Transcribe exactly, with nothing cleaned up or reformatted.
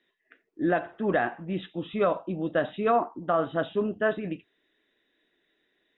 Lectura, discussió i votació dels assumptes i dictàmens.